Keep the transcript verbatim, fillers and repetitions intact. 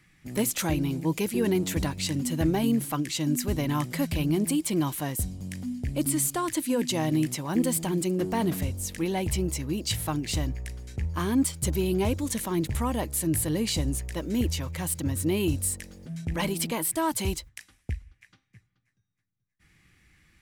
This training will give you an introduction to the main functions within our cooking and eating offers. It's a start of your journey to understanding the benefits relating to each function and to being able to find products and solutions that meet your customers' needs. Ready to get started?